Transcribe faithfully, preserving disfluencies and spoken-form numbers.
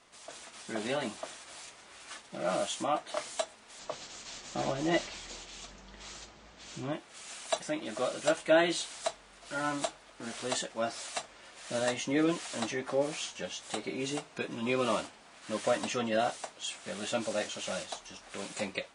revealing. Rather smart. Ally neck. Right. I think you've got the drift, guys. And replace it with a nice new one in due course. Just take it easy, putting the new one on. No point in showing you that. It's a fairly simple exercise. Just don't kink it.